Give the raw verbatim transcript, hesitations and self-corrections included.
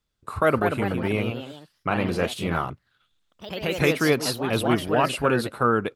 incredible, incredible human being. being. My name is S G Anon. Patriots, Patriots, as we've, as we've watched what has occurred